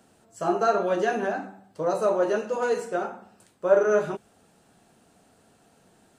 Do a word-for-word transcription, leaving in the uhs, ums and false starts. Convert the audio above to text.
शानदार वजन है, थोड़ा सा वजन तो है इसका, पर हम